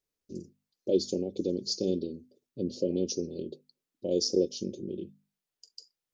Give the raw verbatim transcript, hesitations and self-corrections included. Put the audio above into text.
based on academic standing and financial need by a selection committee.